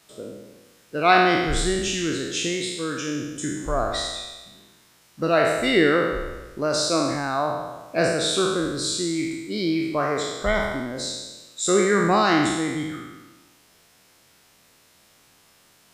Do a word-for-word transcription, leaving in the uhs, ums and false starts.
that I may present you as a chaste virgin to Christ. But I fear, lest somehow, as the serpent deceived Eve by his craftiness, so your minds may be